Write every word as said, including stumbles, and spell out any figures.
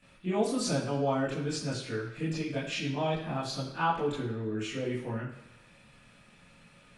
He also sent a wire to Miss Nestor, hinting that she might have some apple turnovers ready for him.